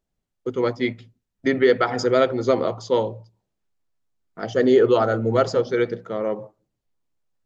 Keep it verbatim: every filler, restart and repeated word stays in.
اوتوماتيكي. دي بيبقى حاسبها لك نظام اقساط عشان يقضوا على الممارسه وسرقه الكهرباء.